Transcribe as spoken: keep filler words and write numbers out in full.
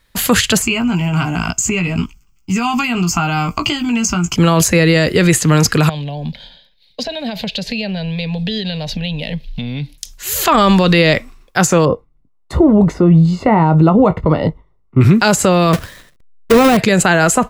Första scenen i den här serien, jag var ju ändå så här, okej, okay, men det är en svensk kriminalserie, jag visste vad den skulle handla om. Och sen den här första scenen med mobilerna som ringer. Mm. Fan vad det alltså tog så jävla hårt på mig. Mm-hmm. Alltså det var verkligen så här, satt